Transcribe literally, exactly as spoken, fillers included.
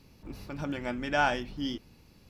มันทำอย่างนั้นไม่ได้พี่